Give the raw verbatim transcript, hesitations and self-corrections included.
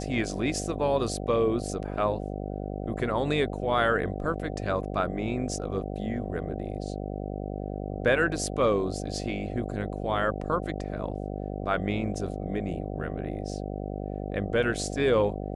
he is least of all disposed of health, who can only acquire imperfect health by means of a few remedies. Better disposed is he who can acquire perfect health by means of many remedies. And better still